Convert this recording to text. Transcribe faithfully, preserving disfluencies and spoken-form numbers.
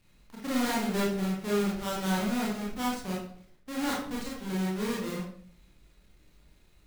Through advertisement phone on my home and password, they're not particularly rude.